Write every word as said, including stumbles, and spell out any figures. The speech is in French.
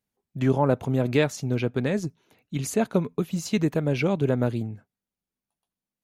Durant la première guerre sino-japonaise, il sert comme officier d'état-major de la marine.